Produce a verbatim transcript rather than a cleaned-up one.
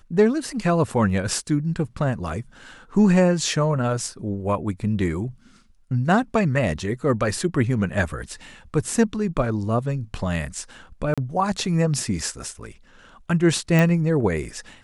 There lives in California a student of plant life who has shown us what we can do, not by magic or by superhuman efforts, but simply by loving plants, by watching them ceaselessly, understanding their ways,